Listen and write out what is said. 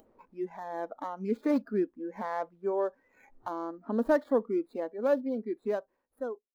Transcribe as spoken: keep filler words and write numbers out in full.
you have um, your straight group, you have your um, homosexual groups, you have your lesbian groups, you have, so